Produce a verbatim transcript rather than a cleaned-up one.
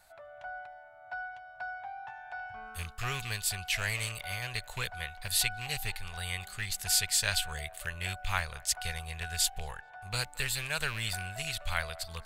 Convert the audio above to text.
Improvements in training and equipment have significantly increased the success rate for new pilots getting into the sport. But there's another reason these pilots look